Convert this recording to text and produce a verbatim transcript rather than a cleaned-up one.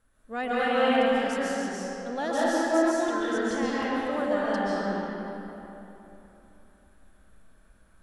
Right away after Christmas, unless someone is attacked before that time.